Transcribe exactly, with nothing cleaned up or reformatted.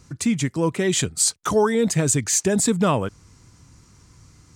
strategic locations. Corient has extensive knowledge